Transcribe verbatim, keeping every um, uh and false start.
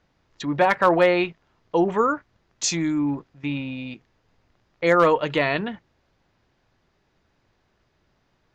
So we back our way over to the arrow again.